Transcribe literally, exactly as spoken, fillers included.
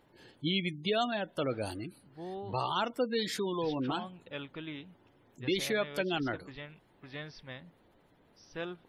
ఈ విద్యావేత్తలు గాని భారతదేశంలో ఉన్న దేశవ్యాప్తంగా అన్నాడు